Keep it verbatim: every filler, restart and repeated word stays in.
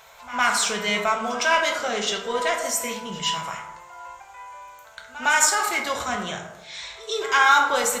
مغز شده و منجر به کاهش قدرت ذهنی می شود. مصرف دخانیات این امر باعث